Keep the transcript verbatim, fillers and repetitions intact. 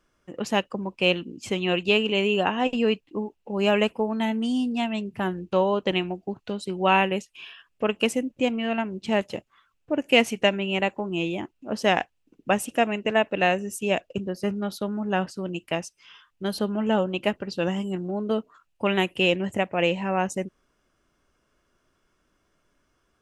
O sea, como que el señor llegue y le diga, ay, hoy, hu- hoy hablé con una niña, me encantó, tenemos gustos iguales. ¿Por qué sentía miedo a la muchacha? Porque así también era con ella. O sea, básicamente la pelada decía, entonces no somos las únicas, no somos las únicas personas en el mundo con la que nuestra pareja va a sentir